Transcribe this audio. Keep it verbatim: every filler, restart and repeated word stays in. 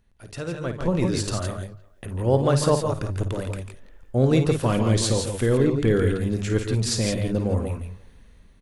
I tethered my pony this time and rolled myself up in the blanket, only to find myself fairly buried in the drifting sand in the morning.